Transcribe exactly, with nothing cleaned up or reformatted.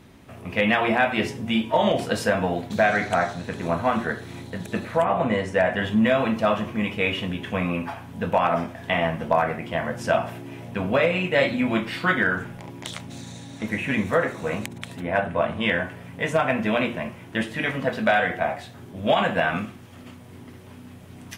Okay, now we have the, the almost assembled battery pack for the fifty-one hundred. The problem is that there's no intelligent communication between the bottom and the body of the camera itself. The way that you would trigger if you're shooting vertically, so you have the button here, it's not going to do anything. There's two different types of battery packs. One of them